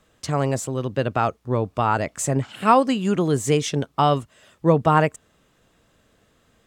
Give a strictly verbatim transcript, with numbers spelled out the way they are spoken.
telling us a little bit about robotics and how the utilization of robotics